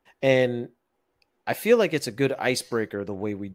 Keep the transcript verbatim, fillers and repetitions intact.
And I feel like it's a good icebreaker the way we